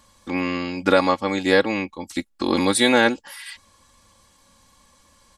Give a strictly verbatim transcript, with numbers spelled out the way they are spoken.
un drama familiar, un conflicto emocional